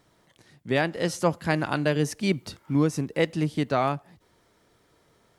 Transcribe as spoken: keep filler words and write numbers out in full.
während es doch kein anderes gibt. Nur sind etliche da,